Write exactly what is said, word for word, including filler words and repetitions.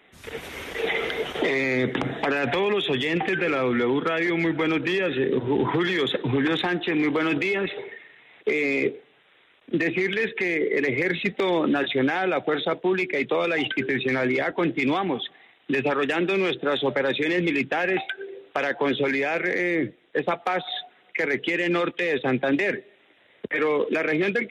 Eh, para todos los oyentes de la W Radio, muy buenos días. Julio, Julio Sánchez, muy buenos días. Eh, decirles que el Ejército Nacional, la Fuerza Pública y toda la institucionalidad continuamos desarrollando nuestras operaciones militares para consolidar eh, esa paz que requiere el norte de Santander. Pero la región del